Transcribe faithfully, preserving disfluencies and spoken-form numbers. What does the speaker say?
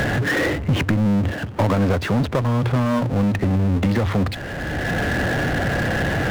Ich bin Organisationsberater und in dieser Funktion